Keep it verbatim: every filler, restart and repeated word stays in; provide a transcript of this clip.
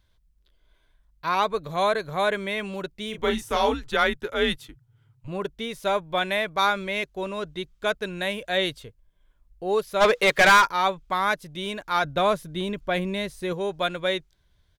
आब घर घरमे मूर्ति बैसाओल जाइत अछि, मूर्तिसभ बनयबामे कोनो दिक्कत नहि अछि, ओसभ एकरा आब पाँच दिन आ दस दिन पहिने सेहो बनबैत